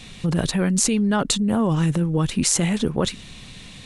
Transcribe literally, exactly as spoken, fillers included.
at her and seemed not to know either what he said or what he...